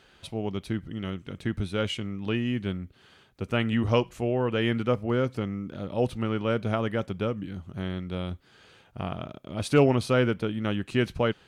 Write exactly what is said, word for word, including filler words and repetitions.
with a two, you know, a two possession lead, and the thing you hoped for, they ended up with, and ultimately led to how they got the W. And uh, uh, I still want to say that the, you know, your kids played